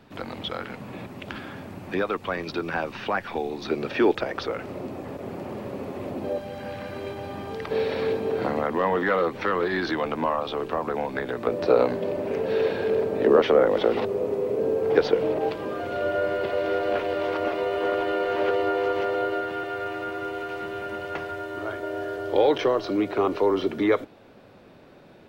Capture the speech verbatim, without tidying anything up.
In them, Sergeant. The other planes didn't have flak holes in the fuel tank, sir. All right, well, we've got a fairly easy one tomorrow, so we probably won't need it, but um, you rush it anyway, Sergeant. Yes, sir. Right. All charts and recon photos are to be up.